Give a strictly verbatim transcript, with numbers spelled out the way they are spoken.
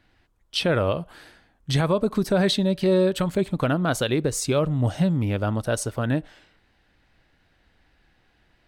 چرا؟ جواب کوتاهش اینه که چون فکر میکنم مسئله بسیار مهمیه و متاسفانه